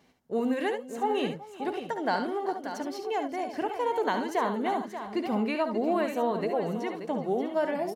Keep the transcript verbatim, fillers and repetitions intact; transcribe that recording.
오늘은 성인 이렇게 딱 나누는 것도 참 신기한데 그렇게라도 나누지 않으면 그 경계가 모호해서 내가 언제부터 무언가를 할